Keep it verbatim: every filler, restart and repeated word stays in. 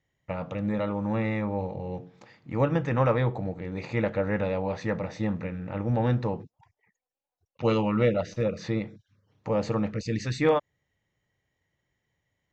para aprender algo nuevo. O... Igualmente no la veo como que dejé la carrera de abogacía para siempre. En algún momento puedo volver a hacer, sí. Puedo hacer una especialización.